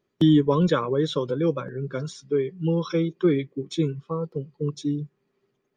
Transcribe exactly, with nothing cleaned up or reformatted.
以王甲为首的六百人敢死队摸黑对古晋发动攻击。